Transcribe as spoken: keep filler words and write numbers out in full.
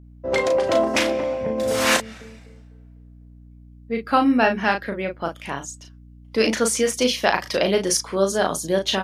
Willkommen beim Her Career Podcast. Du interessierst dich für aktuelle Diskurse aus Wirtschaft,